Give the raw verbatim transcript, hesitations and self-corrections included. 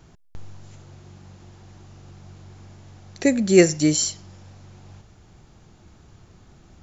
ты где здесь